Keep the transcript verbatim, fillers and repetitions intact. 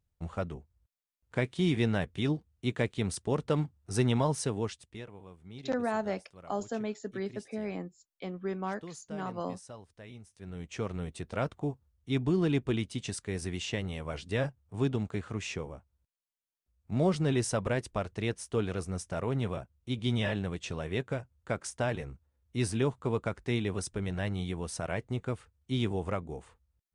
ходу. Какие вина пил и каким спортом занимался вождь первого в мире государства рабочих и крестьян? Что Сталин писал в таинственную черную тетрадку, и было ли политическое завещание вождя выдумкой Хрущева? Можно ли собрать портрет столь разностороннего и гениального человека, как Сталин, из легкого коктейля воспоминаний его соратников и его врагов?